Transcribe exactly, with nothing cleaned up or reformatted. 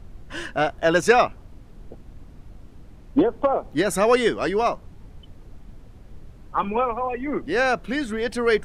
Uh, Eliezer. Yes, sir. Yes, how are you? Are you well? I'm well. How are you? Yeah, please reiterate